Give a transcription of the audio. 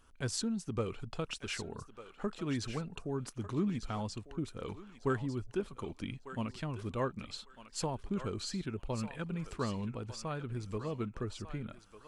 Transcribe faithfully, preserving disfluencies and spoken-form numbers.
As soon as the boat had touched the shore, Hercules went towards the gloomy palace of Pluto, where he with difficulty, on account of the darkness, saw Pluto seated upon an ebony throne by the side of his beloved Proserpina.